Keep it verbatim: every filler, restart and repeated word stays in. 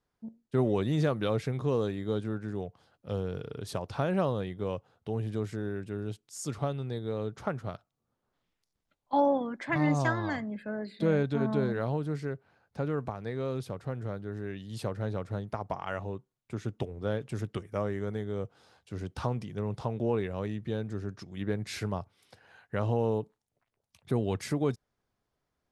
就是我印象比较深刻的一个，就是这种呃小摊上的一个东西，就是就是四川的那个串串哦，串串香嘛，啊，你说的是，对对对，嗯然后就是他就是把那个小串串，就是一小串小串一大把，然后就是懂在就是怼到一个那个就是汤底那种汤锅里，然后一边就是煮一边吃嘛，然后就我吃过。